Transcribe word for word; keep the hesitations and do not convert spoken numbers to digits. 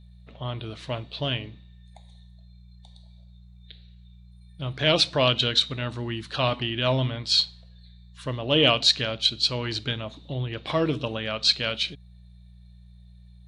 onto the front plane. Now, in past projects, whenever we've copied elements from a layout sketch, it's always been a, only a part of the layout sketch.